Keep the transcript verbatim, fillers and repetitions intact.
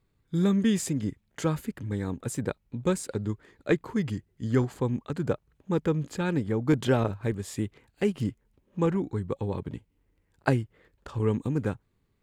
ꯂꯝꯕꯤꯁꯤꯡꯒꯤ traffic ꯃꯌꯥꯝ ꯑꯁꯤꯗ bus ꯑꯗꯨ ꯑꯩꯈꯣꯏꯒꯤ ꯌꯧꯐꯝ ꯑꯗꯨꯗ ꯃꯇꯝꯆꯥꯅ ꯌꯧꯒꯗ꯭ꯔꯥ ꯍꯥꯏꯕꯁꯤ ꯑꯩꯒꯤ ꯃꯔꯨꯑꯣꯏꯕ ꯑꯋꯥꯕꯅꯤ꯫ ꯑꯩ ꯊꯧꯔꯝ ꯑꯃꯗ